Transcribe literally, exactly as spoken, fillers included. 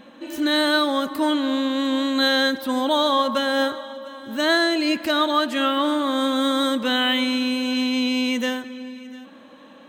وكنا ترابا ذلك رجع بعيد